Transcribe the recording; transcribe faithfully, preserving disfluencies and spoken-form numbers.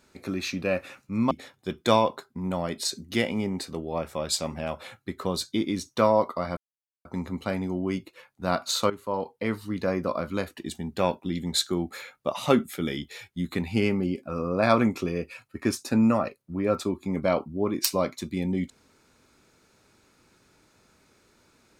issue there. The dark nights, getting into the Wi-Fi somehow, because it is dark. I have been complaining all week that so far every day that I've left it has been dark leaving school, but hopefully you can hear me loud and clear, because tonight we are talking about what it's like to be a new